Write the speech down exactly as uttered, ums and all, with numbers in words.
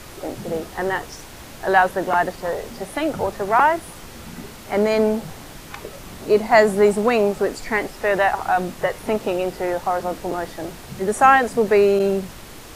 density, and that allows the glider to, to sink or to rise. And then it has these wings which transfer that, um, that sinking into horizontal motion. The science will be